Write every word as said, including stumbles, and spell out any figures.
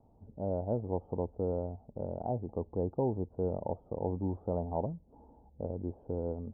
Uh, hè, zoals we dat uh, uh, eigenlijk ook pre-COVID uh, als, als doelstelling hadden. Uh, dus uh,